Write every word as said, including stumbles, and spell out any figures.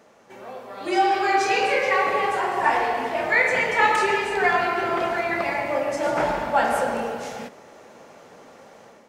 We only wear jeans or track pants on Friday. You can't wear a tank top two days in a row. You can only wear your hair in a ponytail once a week.